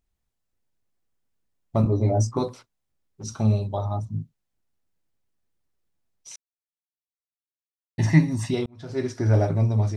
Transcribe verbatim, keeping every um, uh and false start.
Cuando se da Scott, es como un bajazo. Es que sí hay muchas series que se alargan demasiado.